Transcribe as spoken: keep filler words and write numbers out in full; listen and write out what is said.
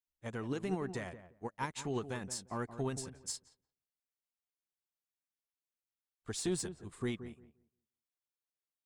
Whether living or dead, or actual events, are a coincidence. For Susan, who freed me.